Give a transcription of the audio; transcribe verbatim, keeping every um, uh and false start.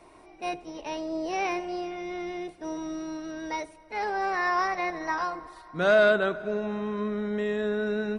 أيام ثم استوى على العرش ما لكم من